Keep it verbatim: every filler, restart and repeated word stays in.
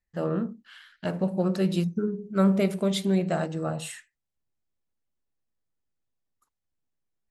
Então, é por conta disso, não teve continuidade, eu acho.